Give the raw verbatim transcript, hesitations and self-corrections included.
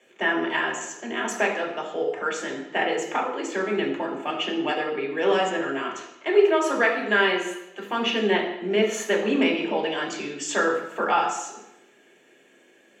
them as an aspect of the whole person that is probably serving an important function, whether we realize it or not. And we can also recognize the function that myths that we may be holding on to serve for us.